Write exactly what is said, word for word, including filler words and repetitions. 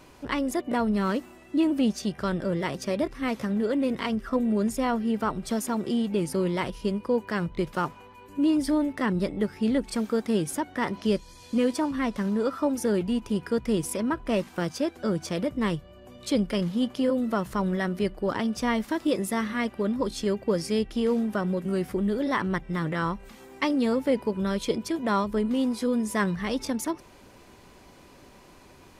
Anh rất đau nhói, nhưng vì chỉ còn ở lại trái đất hai tháng nữa nên anh không muốn gieo hy vọng cho Song Y để rồi lại khiến cô càng tuyệt vọng. Min Jun cảm nhận được khí lực trong cơ thể sắp cạn kiệt, nếu trong hai tháng nữa không rời đi thì cơ thể sẽ mắc kẹt và chết ở trái đất này. Chuyển cảnh Hee Kyung vào phòng làm việc của anh trai, phát hiện ra hai cuốn hộ chiếu của Jae Kyung và một người phụ nữ lạ mặt nào đó. Anh nhớ về cuộc nói chuyện trước đó với Min Jun rằng hãy chăm sóc